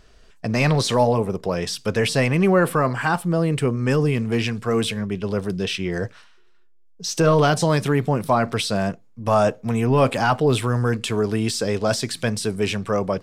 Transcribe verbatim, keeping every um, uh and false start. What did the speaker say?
And the analysts are all over the place, but they're saying anywhere from half a million to a million Vision Pros are going to be delivered this year. Still, that's only three point five percent. But when you look, Apple is rumored to release a less expensive Vision Pro by